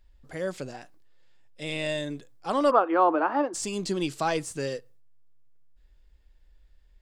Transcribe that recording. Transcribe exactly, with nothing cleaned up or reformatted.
prepare for that. And I don't know about y'all, but I haven't seen too many fights that